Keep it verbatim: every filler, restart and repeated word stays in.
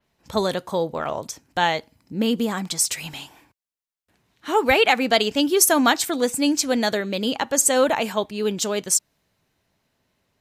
political world, but maybe I'm just dreaming. All right, everybody. Thank you so much for listening to another mini episode. I hope you enjoyed the